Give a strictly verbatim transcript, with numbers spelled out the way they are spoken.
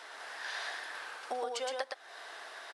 我觉得